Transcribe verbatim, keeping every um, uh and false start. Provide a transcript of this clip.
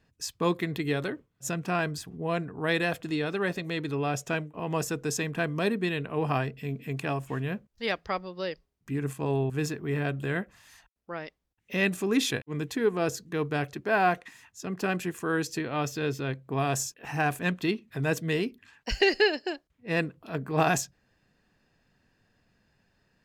spoken together, sometimes one right after the other. I think maybe the last time, almost at the same time, might have been in Ojai in, in California. Yeah, probably. Beautiful visit we had there. Right. And Felicia, when the two of us go back to back, sometimes refers to us as a glass half empty, and that's me, and a glass